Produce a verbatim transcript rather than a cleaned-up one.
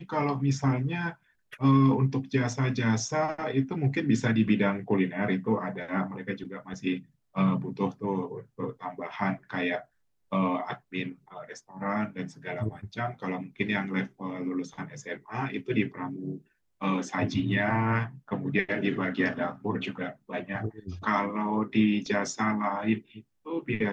kalau misalnya uh, untuk jasa-jasa itu mungkin bisa di bidang kuliner itu ada, mereka juga masih uh, butuh tuh untuk tambahan kayak uh, admin uh, restoran dan segala macam. Kalau mungkin yang level lulusan S M A itu di pramu uh, sajinya, kemudian di bagian dapur juga banyak. Kalau di jasa lain itu biasanya